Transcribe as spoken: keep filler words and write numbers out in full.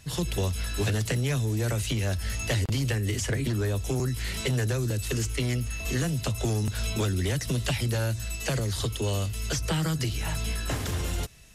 خطوة ونتنياهو يرى فيها تهديدا لإسرائيل ويقول إن دولة فلسطين لن تقوم، والولايات المتحدة ترى الخطوة استعراضية.